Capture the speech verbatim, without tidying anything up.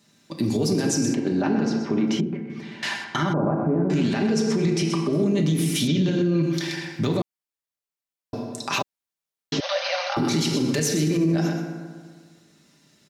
im Großen und Ganzen mittlere Landespolitik. Aber was wäre die Landespolitik ohne die vielen Bürger ehrenamtlich? Und deswegen